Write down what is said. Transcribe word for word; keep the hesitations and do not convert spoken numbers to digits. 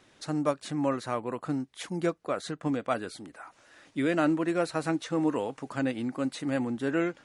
선박 침몰 사고로 큰 충격과 슬픔에 빠졌습니다. 유엔 안보리가 사상 처음으로 북한의 인권 침해 문제를